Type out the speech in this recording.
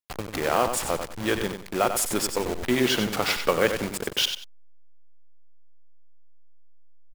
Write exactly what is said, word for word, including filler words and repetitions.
Gerz hat hier den Platz des europäischen Versprechens